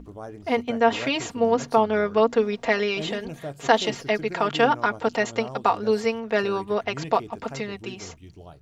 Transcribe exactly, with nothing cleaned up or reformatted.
And industries most vulnerable to retaliation, such as agriculture, are protesting about losing valuable export opportunities.